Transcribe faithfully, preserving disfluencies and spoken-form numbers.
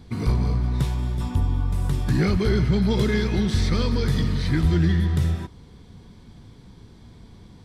Я бы в море у самой земли